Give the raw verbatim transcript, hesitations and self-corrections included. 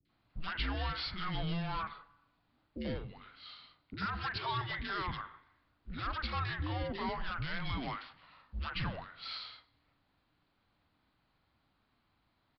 Rejoice in the Lord always. Every time we gather, every time you go about your daily life, rejoice.